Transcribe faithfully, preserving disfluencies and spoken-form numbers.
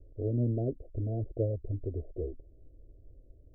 There were no knights to mask our attempted escape.